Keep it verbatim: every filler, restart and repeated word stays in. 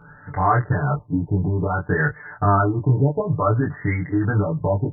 podcast. You can do that there. Uh, you can get the budget sheet, even the budget